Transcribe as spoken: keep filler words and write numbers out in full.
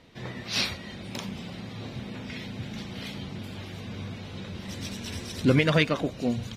Lamin ako kay kakuko.